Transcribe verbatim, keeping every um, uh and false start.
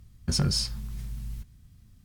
It says